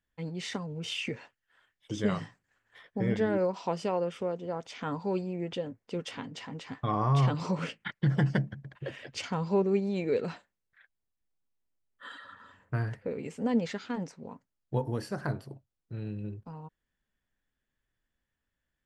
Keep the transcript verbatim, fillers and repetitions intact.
一上午雪，天，是这样，我们这儿很有意思有好笑的说，这叫产后抑郁症，就产产产产啊。后产后都抑郁了，哎，特有意思。那你是汉族啊？我我是汉族，嗯，哦，